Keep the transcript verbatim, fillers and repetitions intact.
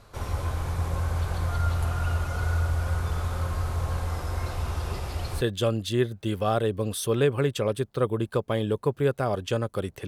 ସେ 'ଜଞ୍ଜୀର୍', 'ଦୀୱାର୍' ଏବଂ 'ଶୋଲେ' ଭଳି ଚଳଚ୍ଚିତ୍ରଗୁଡ଼ିକ ପାଇଁ ଲୋକପ୍ରିୟତା ଅର୍ଜନ କରିଥିଲେ ।